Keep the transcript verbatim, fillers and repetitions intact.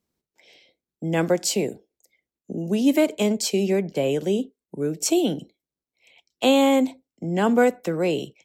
Number two, weave it into your daily routine. And number three,